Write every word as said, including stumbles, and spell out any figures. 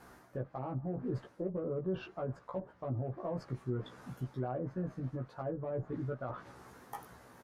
Der Bahnhof ist oberirdisch als Kopfbahnhof ausgeführt, die Gleise sind nur teilweise überdacht.